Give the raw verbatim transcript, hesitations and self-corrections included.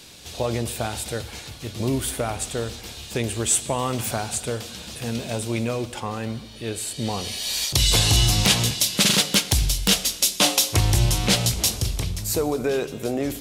Plug-in's faster, it moves faster, things respond faster, and as we know, time is money. So with the, the new